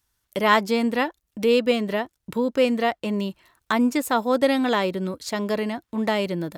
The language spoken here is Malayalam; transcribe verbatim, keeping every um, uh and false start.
രാജേന്ദ്ര, ദേബേന്ദ്ര, ഭൂപേന്ദ്ര എന്നീ അഞ്ച് സഹോദരങ്ങളായിരുന്നു ശങ്കറിന് ഉണ്ടായിരുന്നത്.